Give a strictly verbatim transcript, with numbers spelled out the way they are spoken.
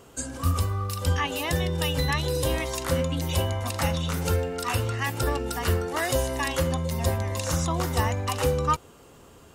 I am in my nine years teaching profession. I handle diverse kind of learners so that I am